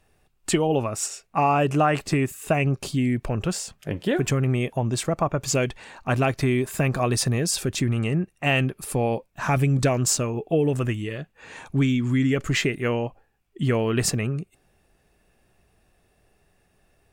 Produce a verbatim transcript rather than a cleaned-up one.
to all of us, I'd like to thank you, Pontus. Thank you. For joining me on this wrap-up episode. I'd like to thank our listeners for tuning in and for having done so all over the year. We really appreciate your your listening.